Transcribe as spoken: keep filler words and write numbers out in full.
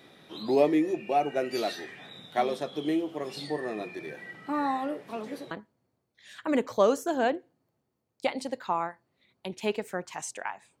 Dua minggu baru ganti lagu. Kalau satu minggu kurang sempurna nanti dia. Oh, kalau gue I'm going to close the hood, get into the car, and take it for a test drive.